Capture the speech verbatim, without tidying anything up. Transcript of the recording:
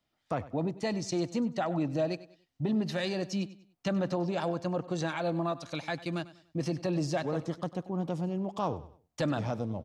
طيب، وبالتالي سيتم تعويض ذلك بالمدفعية التي تم توضيحها وتمركزها على المناطق الحاكمة مثل تل الزعتر، والتي قد تكون هدفا للمقاومة تمام في هذا الموقف.